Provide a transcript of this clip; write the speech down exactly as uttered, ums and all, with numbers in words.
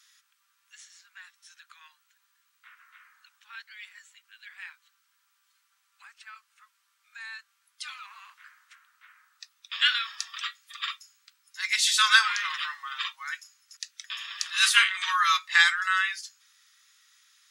This is the map to the gold. The Padre has the other half. Watch out for Mad Dog. Hello. I guess you saw that one coming from a mile away. Is this one more uh, patternized?